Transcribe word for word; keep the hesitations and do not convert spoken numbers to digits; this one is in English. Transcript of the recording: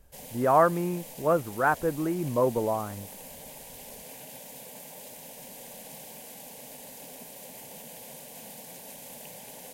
The army was rapidly mobilized.